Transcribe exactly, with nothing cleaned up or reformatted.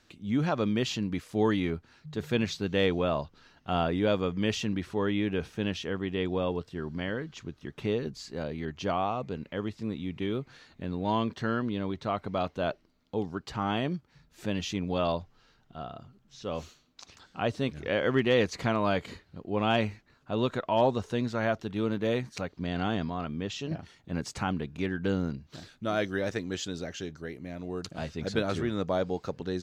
You have a mission before you to finish the day well. Uh, you have a mission before you to finish every day well with your marriage, with your kids, uh, your job, and everything that you do. And long term, you know, we talk about that over time, finishing well. Uh, so I think yeah. every day it's kind of like when I, I look at all the things I have to do in a day, it's like, man, I am on a mission, yeah. and it's time to get her done. No, I agree. I think mission is actually a great man word. I think I've so been, I was reading the Bible a couple days